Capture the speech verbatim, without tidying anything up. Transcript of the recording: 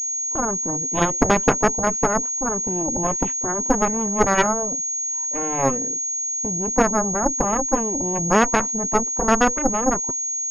Pronto, e aí daqui a pouco vai ser outro ponto, e esses pontos eles irão é, seguir por um bom tempo, e, e boa parte do tempo tu não vai ter vendo.